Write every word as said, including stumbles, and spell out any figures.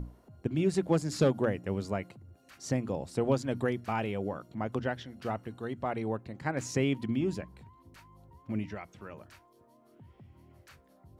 the music wasn't so great. There was like singles. There wasn't a great body of work. Michael Jackson dropped a great body of work and kind of saved music when he dropped Thriller.